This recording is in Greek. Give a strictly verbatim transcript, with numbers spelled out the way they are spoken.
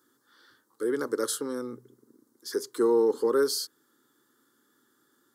Πρέπει να πετάξουμε σε δύο χώρες